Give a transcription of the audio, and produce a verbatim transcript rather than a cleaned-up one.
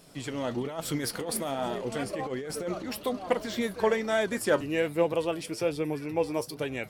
Zielona Góra, w sumie z Krosna Oczęskiego jestem. Już to praktycznie kolejna edycja. I nie wyobrażaliśmy sobie, że może, może nas tutaj nie